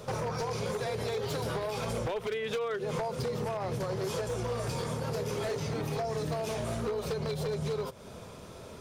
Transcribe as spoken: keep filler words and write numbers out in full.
Both of these yours? Yeah, both these mine right here. Set the floaters on them. You know what I'm saying? Make sure you get them.